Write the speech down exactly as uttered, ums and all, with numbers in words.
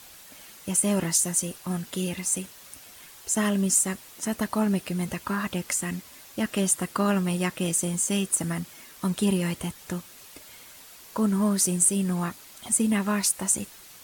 ja seurassasi on Kirsi. Psalmissa sata kolmekymmentäkahdeksan, jakeesta kolme jakeeseen seitsemän on kirjoitettu: kun huusin sinua, sinä vastasit.